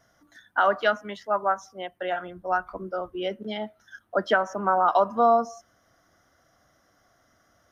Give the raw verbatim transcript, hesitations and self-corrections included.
A odtiaľ som išla vlastne priamym vlakom do Viedne. Odtiaľ som mala odvoz.